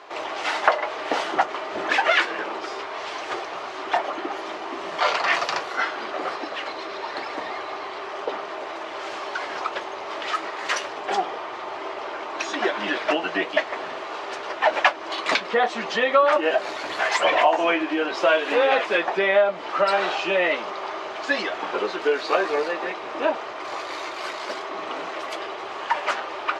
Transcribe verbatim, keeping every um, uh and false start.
You just pulled the dicky. Catch your jig off? Yeah. Nice. All the way to the other side of the That's egg. a damn crying shame. See ya. Those are better size, aren't they, Dick? Yeah.